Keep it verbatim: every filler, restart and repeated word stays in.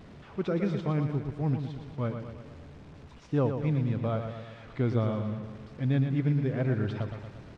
which I guess is fine for performance, but still pain in the butt because um, and then even the editors have